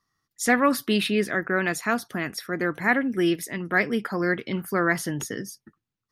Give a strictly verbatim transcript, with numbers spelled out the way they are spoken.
Several species are grown as houseplants for their patterned leaves and brightly colored inflorescences.